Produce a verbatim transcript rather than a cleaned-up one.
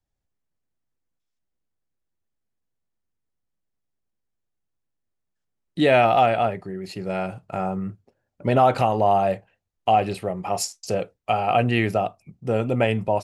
Yeah, I, I agree with you there. Um, I mean, I can't lie. I just run past it. Uh, I knew that the the main boss